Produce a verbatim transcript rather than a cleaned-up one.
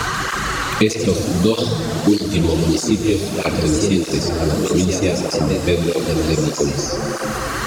Estos dos últimos municipios pertenecientes a la provincia de San Pedro de Neuquén.